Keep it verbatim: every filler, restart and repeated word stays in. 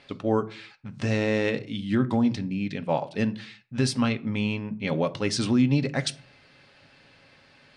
support that you're going to need involved. And this might mean, you know, what places will you need experts?